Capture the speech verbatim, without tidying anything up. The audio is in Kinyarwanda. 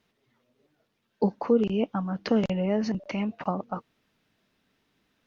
ukuriye amatorero ya Zion Temple